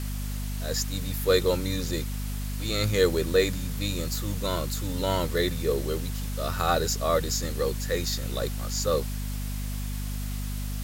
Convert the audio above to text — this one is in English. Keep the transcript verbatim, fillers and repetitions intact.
That's Stevie Fuego Music. We in here with Lady V and Too Gone Too Long Radio, where we keep the hottest artists in rotation like myself.